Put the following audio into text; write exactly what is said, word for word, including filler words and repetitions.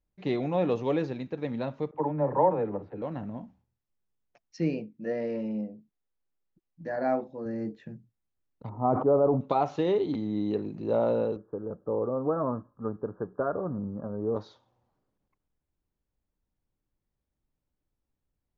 que uno de los goles del Inter de Milán fue por un error del Barcelona, ¿no? Sí, de, de Araujo, de hecho. Ajá, que iba a dar un pase y él ya se le atoró. Bueno, lo interceptaron y adiós.